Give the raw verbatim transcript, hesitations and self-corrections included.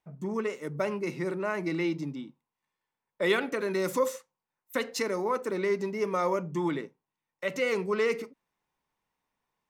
duule e bange hirnaange leydi ndi e yontere nde fof feccere wotere leydi ndi ma wat duule ete nguleeki